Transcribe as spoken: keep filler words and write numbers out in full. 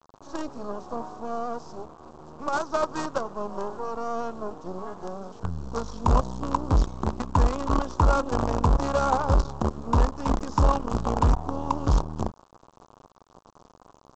Sei que não está fácil, mas a vida vai melhorar, não te negas. Esses moços que têm mestrado em mentiras, mentem que são muito ricos.